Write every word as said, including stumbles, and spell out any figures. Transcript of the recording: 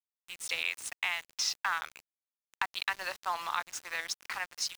these days. And um, at the end of the film, obviously there's kind of this